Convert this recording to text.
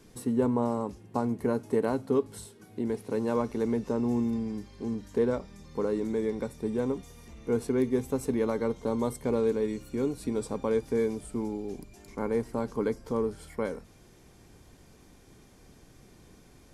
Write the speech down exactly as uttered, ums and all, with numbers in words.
Se llama Pancraceratops y me extrañaba que le metan un, un tera por ahí en medio en castellano, pero se ve que esta sería la carta más cara de la edición si nos aparece en su rareza Collector's Rare.